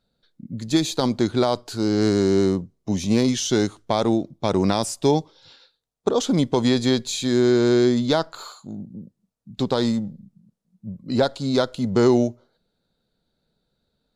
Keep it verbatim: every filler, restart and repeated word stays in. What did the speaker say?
Gdzieś tam tych lat y, późniejszych, paru, parunastu, proszę mi powiedzieć, y, jak tutaj, jaki, jaki był